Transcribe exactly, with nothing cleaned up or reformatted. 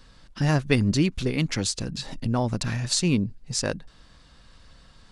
"I have been deeply interested in all that I have seen," he said.